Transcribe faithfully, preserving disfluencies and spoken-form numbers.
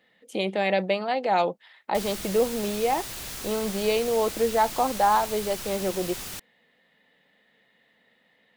Sim, então era bem legal. A gente dormia em um dia e no outro já acordava e já tinha jogo de